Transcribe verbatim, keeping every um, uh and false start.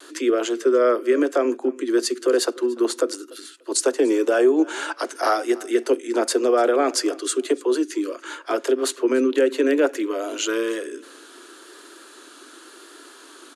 že teda vieme tam kúpiť veci, ktoré sa tu dostať v podstate nedajú a, a je, je to iná cenová relácia. Tu sú tie pozitíva. Ale treba spomenúť aj tie negatíva, že